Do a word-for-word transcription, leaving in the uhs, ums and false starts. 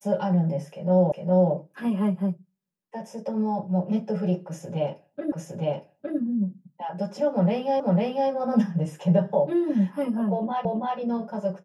つあるんですけどけどはいはいはい。ふたつとも、もうネットフリックスでうん。クスで、うんうん。あ、どちらも恋愛も恋愛ものなんですけど、うん、はいはい。こう、ま周りの家族